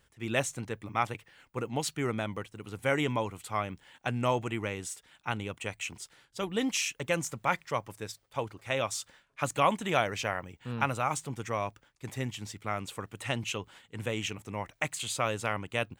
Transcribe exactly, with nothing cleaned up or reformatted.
to be less than diplomatic, but it must be remembered that it was a very emotive time and nobody raised any objections. So Lynch, against the backdrop of this total chaos, has gone to the Irish Army mm. and has asked them to draw up contingency plans for a potential invasion of the North, Exercise Armageddon.